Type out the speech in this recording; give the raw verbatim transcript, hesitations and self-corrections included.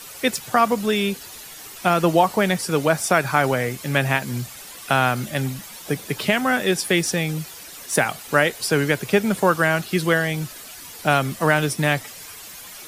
It's probably uh, the walkway next to the West Side Highway in Manhattan. Um, and the, the camera is facing south, right? So we've got the kid in the foreground. He's wearing um, around his neck